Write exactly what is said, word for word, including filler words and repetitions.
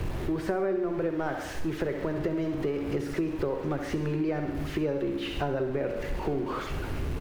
Usaba el nombre Max y frecuentemente escrito Maximilian Friedrich Adalbert Jung.